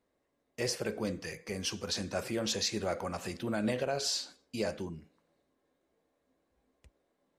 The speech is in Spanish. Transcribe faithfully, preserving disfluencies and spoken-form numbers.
Es frecuente que en su presentación se sirva con aceituna negras y atún.